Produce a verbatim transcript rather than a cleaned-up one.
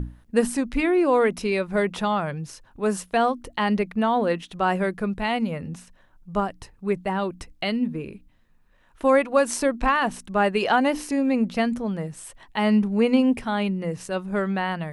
The superiority of her charms was felt and acknowledged by her companions, but without envy, for it was surpassed by the unassuming gentleness and winning kindness of her manner.